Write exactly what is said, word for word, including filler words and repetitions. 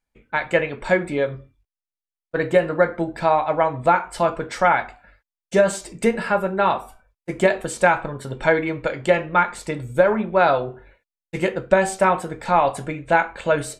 at getting a podium. But again, the Red Bull car around that type of track just didn't have enough to get Verstappen onto the podium. But again, Max did very well to get the best out of the car to be that close